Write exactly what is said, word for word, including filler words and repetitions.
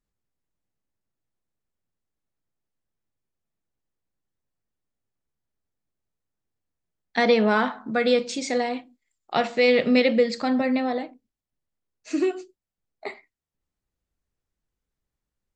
अरे वाह, बड़ी अच्छी सलाह है। और फिर मेरे बिल्स कौन भरने वाला है?